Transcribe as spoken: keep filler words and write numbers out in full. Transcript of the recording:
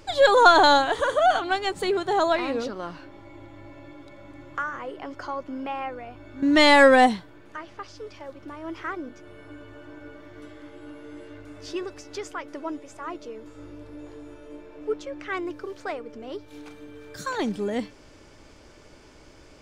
Angela! I'm not gonna say who the hell are you. Angela. I am called Mary. Mary. I fashioned her with my own hand. She looks just like the one beside you. Would you kindly come play with me? Kindly?